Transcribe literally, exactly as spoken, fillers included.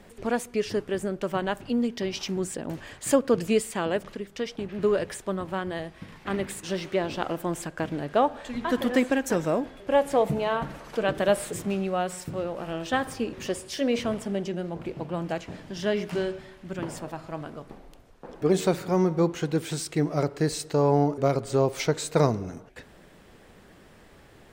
Po raz pierwszy prezentowana w innej części muzeum. Są to dwie sale, w których wcześniej były eksponowane aneks rzeźbiarza Alfonsa Karnego. Czyli to tutaj pracował? Pracownia, która teraz zmieniła swoją aranżację i przez trzy miesiące będziemy mogli oglądać rzeźby Bronisława Chromego. Bronisław Chromy był przede wszystkim artystą bardzo wszechstronnym.